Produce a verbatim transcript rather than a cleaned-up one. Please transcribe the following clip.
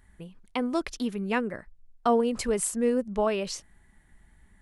and looked even younger, owing to his smooth, boyish